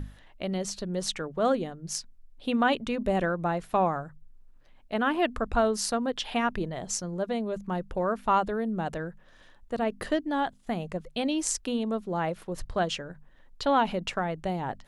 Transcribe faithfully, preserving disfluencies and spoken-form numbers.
and as to Mister Williams, he might do better by far. And I had proposed so much happiness in living with my poor father and mother that I could not think of any scheme of life with pleasure till I had tried that.